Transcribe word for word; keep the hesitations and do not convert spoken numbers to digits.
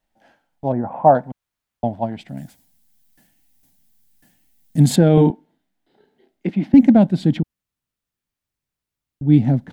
with all your heart, with all your strength. And so, if you think about the situation, we have